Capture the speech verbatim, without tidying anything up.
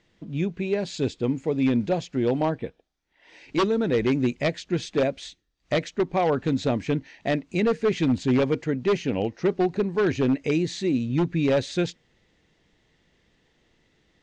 U P S system for the industrial market, eliminating the extra steps, extra power consumption, and inefficiency of a traditional triple conversion A C U P S system.